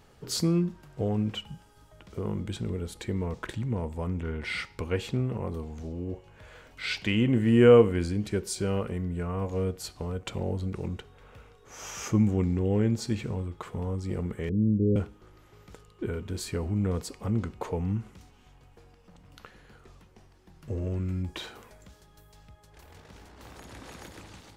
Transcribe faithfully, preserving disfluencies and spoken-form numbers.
und äh, ein bisschen über das Thema Klimawandel sprechen. Also wo stehen wir? Wir sind jetzt ja im Jahre zweitausendfünfundneunzig, also quasi am Ende äh, des Jahrhunderts angekommen. Und